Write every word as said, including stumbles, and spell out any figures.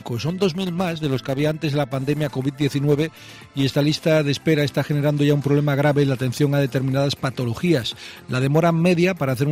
Son dos mil más de los que había antes de la pandemia COVID diecinueve y esta lista de espera está generando ya un problema grave en la atención a determinadas patologías. La demora media para hacer